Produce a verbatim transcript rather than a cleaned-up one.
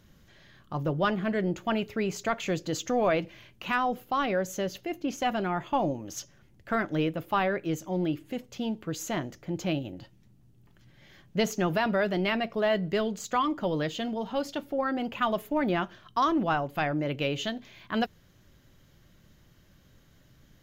Of the one hundred twenty-three structures destroyed, CAL FIRE says fifty-seven are homes. Currently, the fire is only fifteen percent contained. This November, the NAMIC-led Build Strong Coalition will host a forum in California on wildfire mitigation, and the